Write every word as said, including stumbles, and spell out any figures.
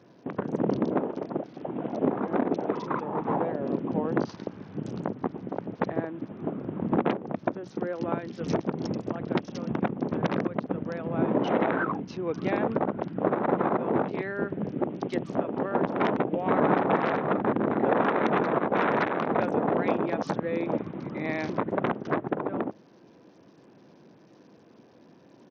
there, of course. And this rail lines, of, like I showed you, which the rail lines are to again. Go here, get submerged with the water because of the rain yesterday, and